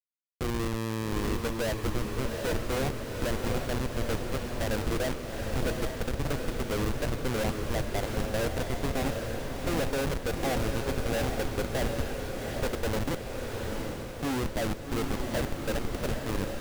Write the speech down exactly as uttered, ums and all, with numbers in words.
eh, donde hace un sorteo de algunos alimentos para el rural. Entonces, si te gusta que le damos la tarjeta de profesional, pues ya puedes hacer a la misma que se pueda hacer por tal, porque te lo envío. Y el país, y el país,